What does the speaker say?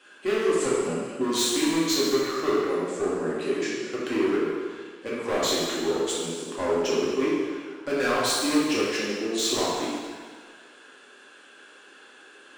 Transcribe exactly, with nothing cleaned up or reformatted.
Here the footman, whose feelings had been hurt on the former occasion, appeared, and crossing to Rokesmith apologetically, announced the objectionable sloppy.